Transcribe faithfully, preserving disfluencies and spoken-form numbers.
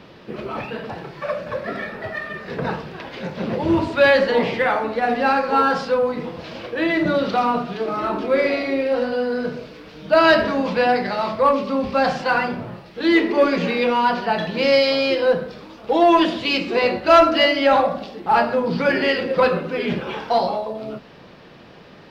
Où fait ces chats, il y a bien grâce, oui, il nous en fera jouir. D'un tout vers grand comme tout bassin, il peut girer de la bière, aussi fait comme des lions, à nous geler le code pigeon.